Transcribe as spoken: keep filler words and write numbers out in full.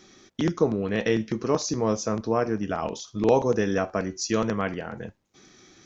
Il comune è il più prossimo al santuario di Laus, luogo delle apparizione mariane.